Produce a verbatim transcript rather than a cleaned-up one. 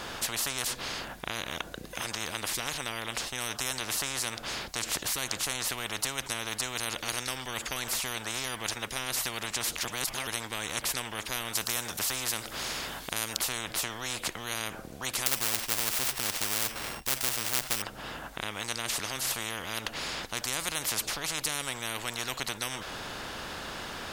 So we see it uh, on the on the flat in Ireland. You know, at the end of the season, they've slightly changed the way they do it now. They do it at, at a number of points during the year, but in the past they would have just raised everything by X number of pounds at the end of the season um, to to re, uh, recalibrate the whole system, if you will. That doesn't happen um, in the National Hunt Sphere, and like the evidence is pretty damning now when you look at the number.